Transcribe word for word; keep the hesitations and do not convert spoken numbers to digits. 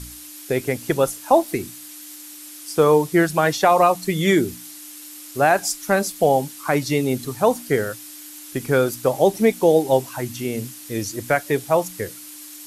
They can keep us healthy. So here's my shout out to you. Let's transform hygiene into healthcare, because the ultimate goal of hygiene is effective healthcare.